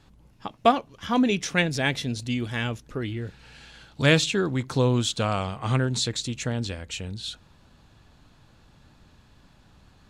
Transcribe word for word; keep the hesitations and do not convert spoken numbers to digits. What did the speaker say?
How about how many transactions do you have per year? Last year we closed uh, one hundred sixty transactions.